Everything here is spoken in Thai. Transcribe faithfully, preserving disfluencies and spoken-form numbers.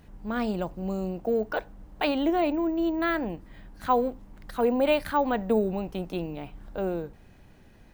ไม่หรอกมึงกูก็ไปเรื่อยนู่นนี่นั่นเขาเขายังไม่ได้เข้ามาดูมึงจริงๆไงเออ